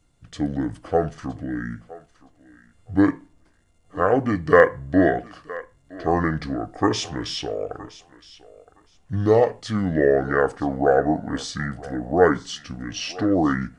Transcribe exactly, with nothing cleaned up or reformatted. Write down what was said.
to live comfortably. But how did that book turn into a Christmas song? Not too long after Robert received the rights to his story,